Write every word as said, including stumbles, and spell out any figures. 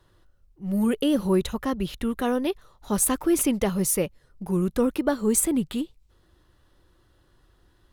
মোৰ এই হৈ থকা বিষটোৰ কাৰণে সঁচাকৈয়ে চিন্তা হৈছে। গুৰুতৰ কিবা হৈছে নেকি?